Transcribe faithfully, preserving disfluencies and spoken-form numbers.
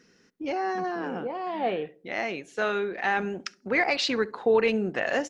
Yeah. Yay. Yay. So um, we're actually recording this